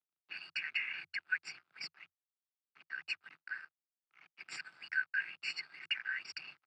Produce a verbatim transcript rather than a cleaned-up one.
He turned towards him, whispering, "I thought you would have come," and slowly got courage to lift her eyes to him.